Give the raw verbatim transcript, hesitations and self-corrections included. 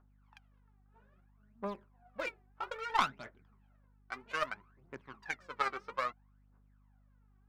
Well, wait, how come you're not infected? I'm German. It protects the virus about...